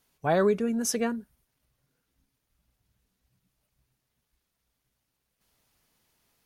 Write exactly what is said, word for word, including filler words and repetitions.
Why are we doing this again?